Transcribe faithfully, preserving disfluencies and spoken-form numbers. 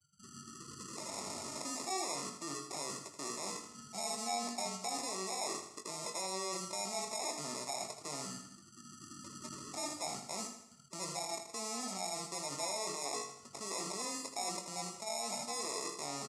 The vaccine has been available to a group of mental health